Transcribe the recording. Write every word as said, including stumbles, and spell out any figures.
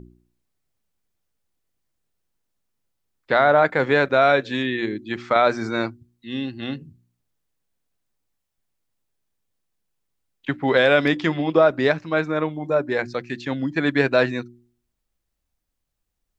Caraca, verdade, de fases, né? Uhum. Tipo, era meio que um mundo aberto, mas não era um mundo aberto, só que tinha muita liberdade dentro.